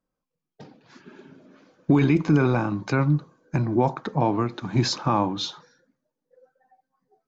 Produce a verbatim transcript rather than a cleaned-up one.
We lit the lantern and walked over to his house.